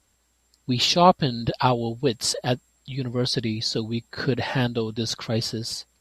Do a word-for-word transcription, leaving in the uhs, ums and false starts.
We sharpened our wits at university so we could handle this crisis.